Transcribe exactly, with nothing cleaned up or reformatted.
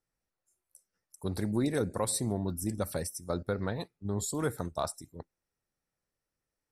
Contribuire al prossimo Mozilla Festival per me non solo è fantastico.